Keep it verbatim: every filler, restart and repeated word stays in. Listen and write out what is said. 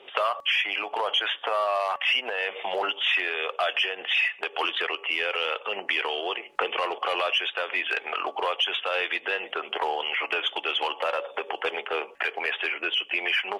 și lucrul acesta ține mulți agenți de poliție rutieră în birouri pentru a lucra la aceste avize. Lucrul acesta, evident, într-un județ cu dezvoltare atât de puternică precum este județul Timiș, nu